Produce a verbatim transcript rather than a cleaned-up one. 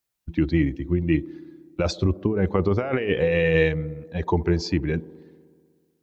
utility, quindi la struttura in quanto tale è, è comprensibile.